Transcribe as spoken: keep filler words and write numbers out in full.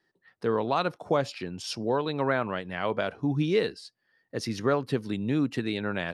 There are a lot of questions swirling around right now about who he is, as he's relatively new to the international